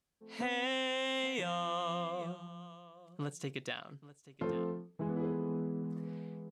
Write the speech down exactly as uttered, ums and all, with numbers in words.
Hey y'all. Let's take it down. Let's take it down.